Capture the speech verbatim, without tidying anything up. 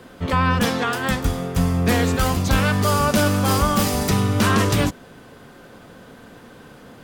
Gotta dine. There's no time for the